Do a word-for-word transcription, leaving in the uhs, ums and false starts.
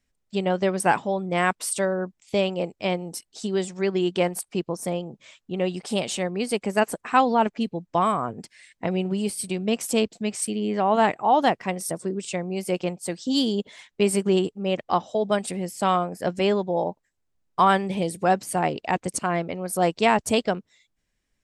you know, there was that whole Napster thing, and, and he was really against people saying, you know, you can't share music, because that's how a lot of people bond. I mean, we used to do mixtapes, mix C Ds, all that, all that kind of stuff. We would share music. And so he basically made a whole bunch of his songs available on his website at the time and was like, yeah, take them.